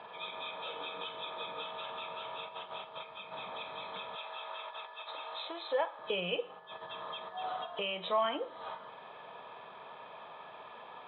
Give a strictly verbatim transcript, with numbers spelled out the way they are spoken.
This is a A, A drawing.